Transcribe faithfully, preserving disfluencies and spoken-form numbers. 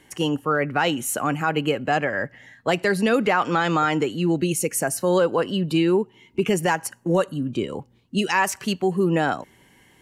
asking for advice on how to get better. Like, there's no doubt in my mind that you will be successful at what you do because that's what you do. You ask people who know.